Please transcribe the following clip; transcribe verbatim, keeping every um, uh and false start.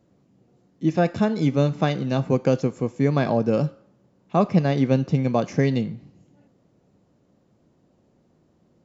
if I can't even find enough worker to fulfil my order how can I even think about training